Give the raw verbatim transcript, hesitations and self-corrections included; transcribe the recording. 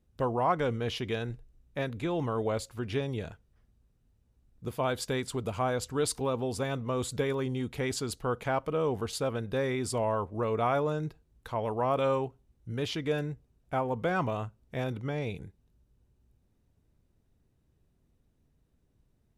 Baraga, Michigan, and Gilmer, West Virginia. The five states with the highest risk levels and most daily new cases per capita over seven days are Rhode Island, Colorado, Michigan, Alabama, and Maine.